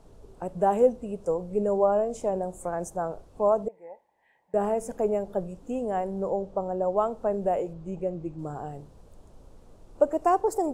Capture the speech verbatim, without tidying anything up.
At dahil dito, ginawaran siya ng France ng Croix de Guerre dahil sa kanyang kagitingan noong pangalawang pandaigdigang digmaan. Pagkatapos ng